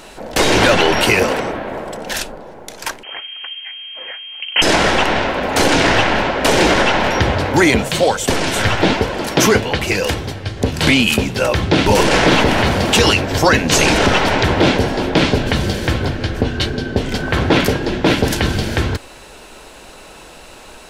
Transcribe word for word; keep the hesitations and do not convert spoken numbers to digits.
Double kill. Reinforcements. Triple kill. Be the bullet. Killing frenzy.